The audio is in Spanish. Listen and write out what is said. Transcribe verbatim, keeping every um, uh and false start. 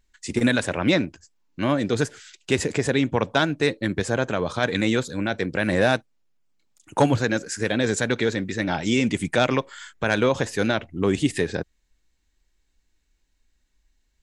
si tienen las herramientas, ¿no? Entonces, ¿qué, qué será importante empezar a trabajar en ellos en una temprana edad? ¿Cómo será necesario que ellos empiecen a identificarlo para luego gestionar? Lo dijiste, o sea,